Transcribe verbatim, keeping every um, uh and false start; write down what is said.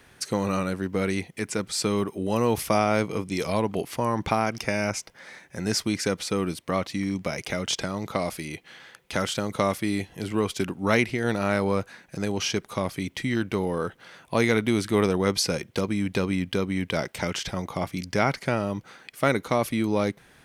What's going on, everybody? It's episode one oh five of the Audible Farm podcast, and this week's episode is brought to you by Couchtown Coffee. Couchtown Coffee is roasted right here in Iowa, and they will ship coffee to your door. All you got to do is go to their website, w w w dot couchtown coffee dot com. Find a coffee you like,